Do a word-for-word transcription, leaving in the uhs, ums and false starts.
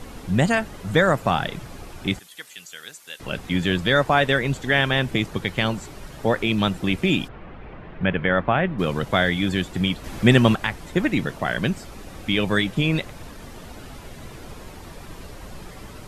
Meta Verified, a subscription service that lets users verify their Instagram and Facebook accounts for a monthly fee. Meta Verified will require users to meet minimum activity requirements, be over eighteen,